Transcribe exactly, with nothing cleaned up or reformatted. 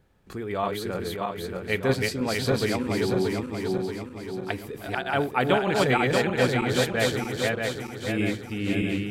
Completely opposite of it. It doesn't seem like somebody feels. I, I, I don't want to say it doesn't respect the